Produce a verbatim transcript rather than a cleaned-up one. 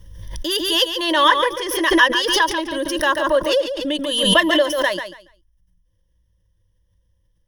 ఈ కేక్ నేను ఆర్డర్ చేసిన అదే చాక్లెట్ రుచి కాకపోతే మీకు ఇబ్బందులు వస్తాయి.